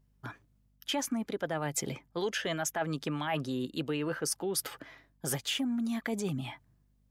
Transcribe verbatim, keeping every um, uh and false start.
Честные преподаватели, лучшие наставники магии и боевых искусств. Зачем мне академия?